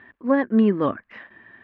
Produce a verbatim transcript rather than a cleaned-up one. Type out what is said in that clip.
Let me look.